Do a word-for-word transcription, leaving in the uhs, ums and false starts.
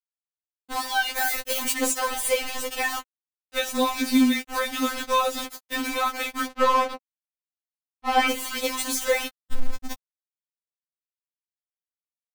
Interest on a savings account, as long as you make regular deposits and do not make withdrawals. High interest rate.